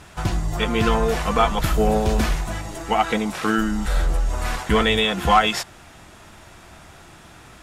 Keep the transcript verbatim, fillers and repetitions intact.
Let me know about my form, what I can improve, if you want any advice.